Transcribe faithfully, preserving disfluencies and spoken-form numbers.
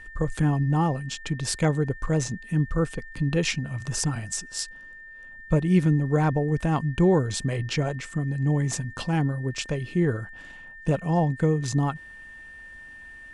profound knowledge to discover the present imperfect condition of the sciences. But even the rabble without doors may judge from the noise and clamor which they hear that all goes not